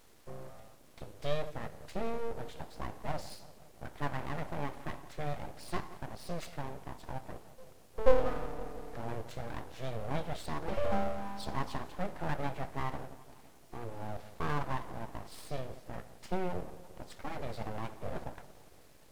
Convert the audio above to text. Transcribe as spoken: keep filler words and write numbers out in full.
to D flat two, which looks like this. We're covering everything at fret two except for the C string that's open. Going to a G major seven, so that's our three chord major pattern, and we'll follow that with a C thirteen. It's quite easy to make beautiful.